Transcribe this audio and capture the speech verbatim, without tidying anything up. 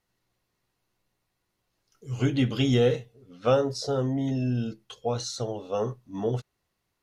Rue des Briais, vingt-cinq mille trois cent vingt Montfermeil